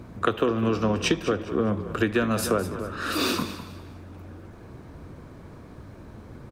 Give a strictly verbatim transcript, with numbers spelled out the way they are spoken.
которую нужно учитывать, придя на свадьбу.